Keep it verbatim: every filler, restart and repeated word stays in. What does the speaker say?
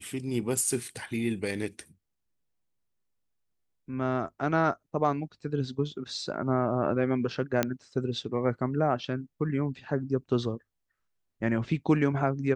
يفيدني بس في تحليل البيانات. ما انا طبعا ممكن تدرس جزء، بس انا دايما بشجع ان انت تدرس اللغة كاملة، عشان كل يوم في حاجة جديدة بتظهر. يعني هو في كل يوم حاجة جديدة